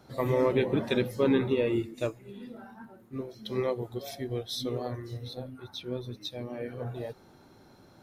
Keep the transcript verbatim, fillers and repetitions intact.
Twamuhamagaye kuri telefone ntiyayitaba, n'ubutumwa bugufi busobanuza ikibazo cyabayeho ntiyatubwiye.